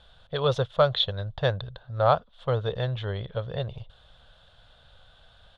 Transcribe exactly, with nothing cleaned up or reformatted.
It was a function intended not for the injury of any.